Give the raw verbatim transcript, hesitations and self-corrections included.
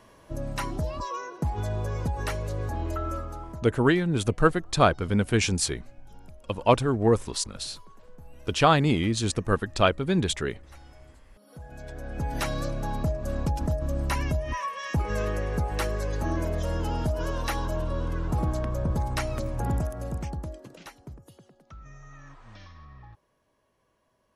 The Korean is the perfect type of inefficiency, of utter worthlessness. The Chinese is the perfect type of industry.